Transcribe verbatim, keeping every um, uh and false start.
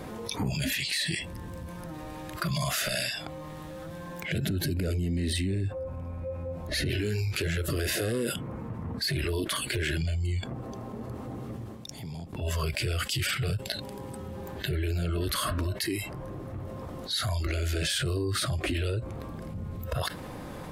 Vous me fixez. Comment faire? Le doute a gagné mes yeux. C'est l'une que je préfère, c'est l'autre que j'aime mieux. Et mon pauvre cœur qui flotte, de l'une à l'autre beauté, semble un vaisseau sans pilote, par